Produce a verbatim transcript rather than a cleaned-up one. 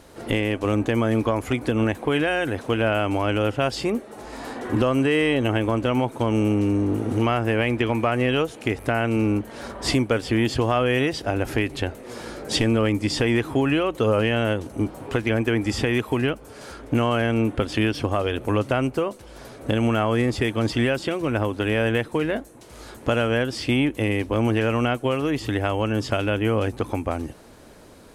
Eh, por un tema de un conflicto en una escuela, la escuela modelo de Racing, donde nos encontramos con más de veinte compañeros que están sin percibir sus haberes a la fecha. Siendo veintiséis de julio, todavía prácticamente veintiséis de julio, no han percibido sus haberes. Por lo tanto, tenemos una audiencia de conciliación con las autoridades de la escuela para ver si eh, podemos llegar a un acuerdo y se les abona el salario a estos compañeros.